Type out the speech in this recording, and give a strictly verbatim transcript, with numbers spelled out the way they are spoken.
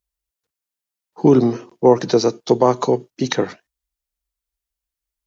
Hulme worked as a tobacco picker.